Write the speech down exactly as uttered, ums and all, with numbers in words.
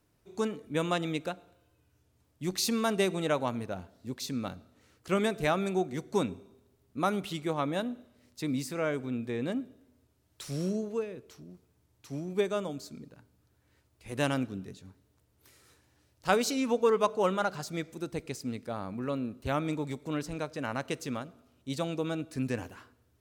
군 몇만입니까? 육십만 대군이라고 합니다. 육십만. 그러면 대한민국 육군만 비교하면 지금 이스라엘 군대는 두 배, 두, 두 배가 넘습니다. 대단한 군대죠. 다윗이 이 보고를 받고 얼마나 가슴이 뿌듯했겠습니까? 물론 대한민국 육군을 생각지는 않았겠지만 이 정도면 든든하다.